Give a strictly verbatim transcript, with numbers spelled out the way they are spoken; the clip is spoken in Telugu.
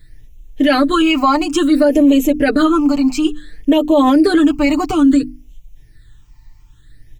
రాబోయే వాణిజ్య వివాదం వేసే ప్రభావం గురించి నాకు ఆందోళన పెరుగుతోంది.